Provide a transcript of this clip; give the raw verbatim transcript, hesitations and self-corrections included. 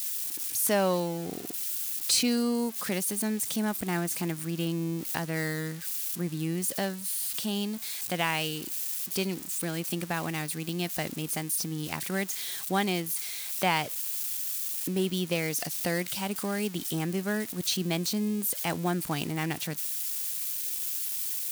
so two criticisms came up when I was kind of reading other reviews of Kane that I didn't really think about when I was reading it, but made sense to me afterwards. One is that maybe there's a third category, the ambivert, which he mentions at one point, and I'm not sure